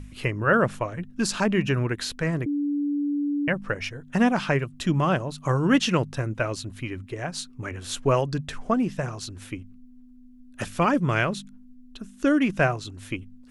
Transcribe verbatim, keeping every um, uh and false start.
became rarefied, this hydrogen would expand air pressure, and at a height of two miles, our original ten thousand feet of gas might have swelled to twenty thousand feet. At five miles, to thirty thousand feet.